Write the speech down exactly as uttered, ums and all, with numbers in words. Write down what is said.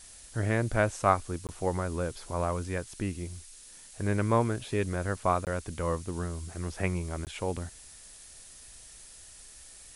Her hand passed softly before my lips while I was yet speaking, and in a moment she had met her father at the door of the room and was hanging on his shoulder.